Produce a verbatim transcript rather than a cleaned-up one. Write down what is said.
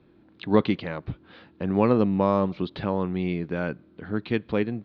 rookie camp, and one of the moms was telling me that her kid played in